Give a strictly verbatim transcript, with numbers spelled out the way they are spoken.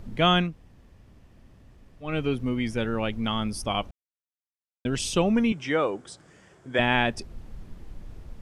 Gun, one of those movies that are like nonstop. There's so many jokes that